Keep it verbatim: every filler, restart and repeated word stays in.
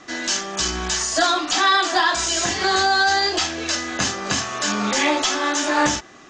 Sometimes I feel good, and at times I